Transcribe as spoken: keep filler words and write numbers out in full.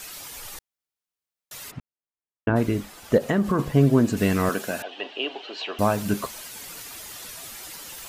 United, the emperor penguins of Antarctica have been able to survive the